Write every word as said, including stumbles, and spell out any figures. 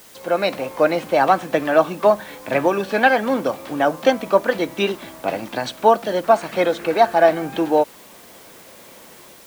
Promete, con este avance tecnológico, revolucionar el mundo, un auténtico proyectil para el transporte de pasajeros que viajará en un tubo